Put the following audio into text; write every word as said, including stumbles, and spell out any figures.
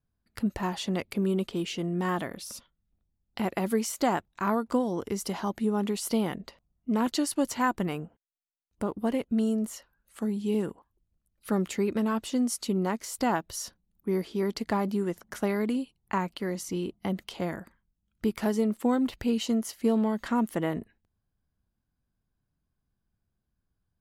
Compassionate communication matters. At every step, our goal is to help you understand not just what's happening, but what it means for you. From treatment options to next steps, we're here to guide you with clarity, accuracy, and care. Because informed patients feel more confident,